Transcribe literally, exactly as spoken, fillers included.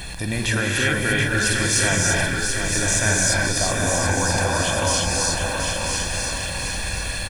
The nature of dream is to ascend, in a sense without law or intelligence.